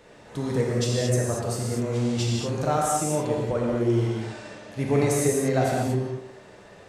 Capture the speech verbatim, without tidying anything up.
Tutte coincidenze ha fatto sì che noi ci incontrassimo, che poi lui riponesse in me la fiducia.